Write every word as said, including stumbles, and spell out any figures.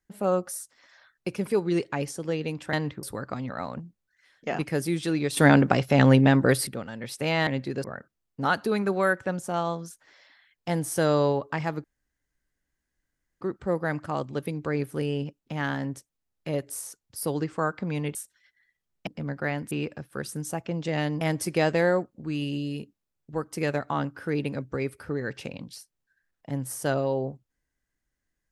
folks, it can feel really isolating trying to work on your own. Yeah. Because usually you're surrounded by family members who don't understand and do this work, not doing the work themselves. And so I have a group program called Living Bravely, and it's solely for our communities, immigrants of first and second gen. And together we work together on creating a brave career change. And so